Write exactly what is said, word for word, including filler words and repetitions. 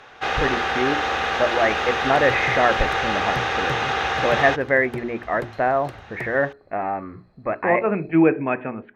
pretty cute, but like it's not as sharp as Kingdom Hearts three. So it has a very unique art style for sure. Um, but well, I, it doesn't do as much on the